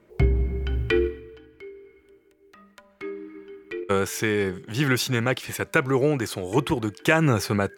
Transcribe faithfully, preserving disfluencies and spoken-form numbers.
Euh, c'est Vive le cinéma qui fait sa table ronde et son retour de Cannes ce matin.